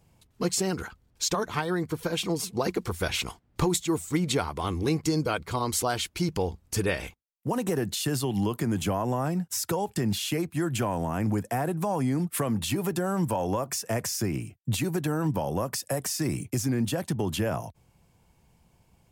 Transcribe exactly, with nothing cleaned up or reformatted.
Like Sandra. Start hiring professionals like a professional. Post your free job on linkedin dot com slash people today. Want to get a chiseled look in the jawline? Sculpt and shape your jawline with added volume from Juvederm Volux X C. Juvederm Volux X C is an injectable gel.